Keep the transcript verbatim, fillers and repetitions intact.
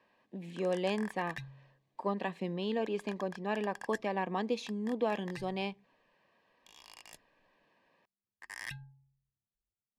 violența contra femeilor este în continuare la cote alarmante și nu doar în zone